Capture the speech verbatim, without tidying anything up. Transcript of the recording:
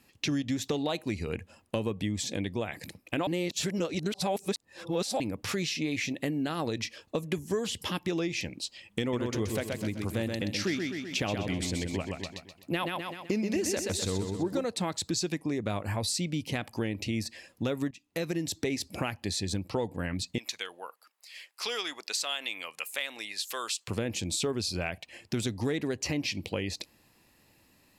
to reduce the likelihood of abuse and neglect. And appreciation and knowledge of diverse populations in order to effectively prevent and treat child abuse and neglect. Now, in this episode, we're going to talk specifically about how C B C A P grantees leverage evidence-based practices and programs into their work. Clearly, with the signing of the Families First Prevention Services Act, there's a greater attention placed